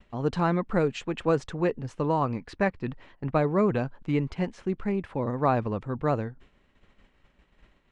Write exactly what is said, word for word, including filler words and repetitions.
While the time approached which was to witness the long-expected, and by Rhoda the intensely prayed-for arrival of her brother.